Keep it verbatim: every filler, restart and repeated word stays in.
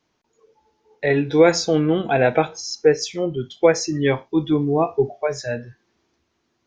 Elle doit son nom à la participation de trois seigneurs audomois aux croisades.